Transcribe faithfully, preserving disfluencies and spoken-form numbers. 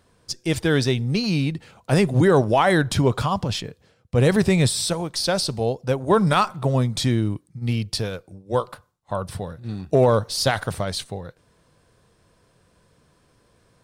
If there is a need, I think we are wired to accomplish it. But everything is so accessible that we're not going to need to work hard for it mm. or sacrifice for it.